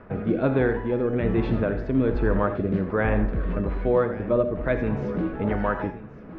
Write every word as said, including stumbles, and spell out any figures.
The other, the other organizations that are similar to your market and your brand. Number four, develop a presence in your market.